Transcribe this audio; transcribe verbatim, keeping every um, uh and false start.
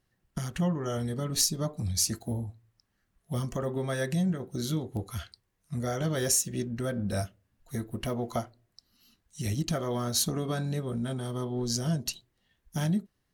ate olulala ne balusiba ku nsiko. Wampologoma yagenda okuzuukuka ng'alaba yasibiddwa dda kwe kutabuka. Yayita bawansolo banne bonna n'ababuuza nti ani